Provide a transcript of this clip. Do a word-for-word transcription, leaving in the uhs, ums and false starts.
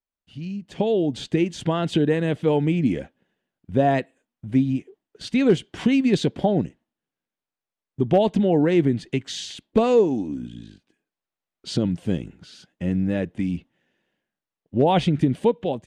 he told state-sponsored N F L media that the Steelers' previous opponent, the Baltimore Ravens, exposed some things, and that the Washington football